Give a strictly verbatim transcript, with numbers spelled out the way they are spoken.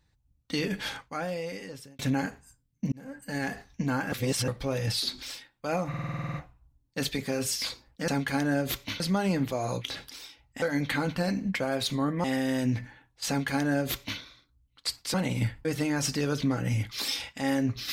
Do, why is the internet uh, not a visa place? Well, it's because there's some kind of there's money involved. Certain content drives more money and some kind of money. Everything has to do with money. And